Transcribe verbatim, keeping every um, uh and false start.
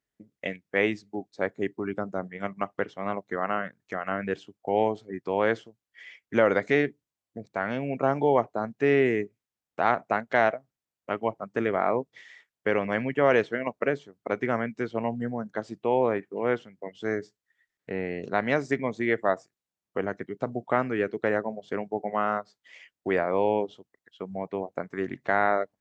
en Facebook, sabes que ahí publican también algunas personas los que van a, que van a vender sus cosas y todo eso. Y la verdad es que están en un rango bastante ta- tan cara, algo bastante elevado, pero no hay mucha variación en los precios. Prácticamente son los mismos en casi todas y todo eso. Entonces, eh, la mía sí se consigue fácil. Pues la que tú estás buscando ya tocaría como ser un poco más cuidadoso, porque son motos bastante delicadas,